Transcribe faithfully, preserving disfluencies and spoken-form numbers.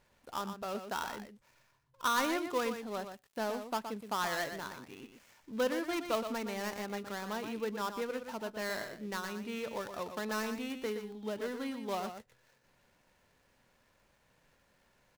on both sides. I am going to look so fucking fire at ninety. Literally, both my Nana and my grandma, you would not be able to tell that they're ninety or over ninety. They literally look